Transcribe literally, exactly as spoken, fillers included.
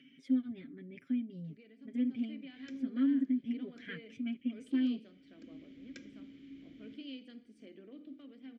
ช่วงเนี้ยมันไม่ค่อยมีมันจะเป็นเพลงส่วนมากมันจะเป็นเพลงอกหักใช่ไหมเพลงเศร้า